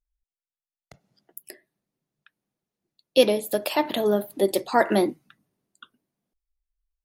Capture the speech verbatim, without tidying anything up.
It is the capital of the department.